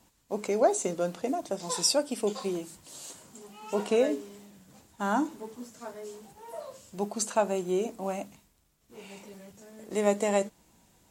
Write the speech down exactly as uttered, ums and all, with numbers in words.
Ok, ouais, c'est une bonne préma, de toute façon, c'est sûr qu'il faut prier. Ok. Travailler. Hein? Beaucoup se travailler. Beaucoup se travailler, ouais. Les vétérateurs. Les vétérateurs.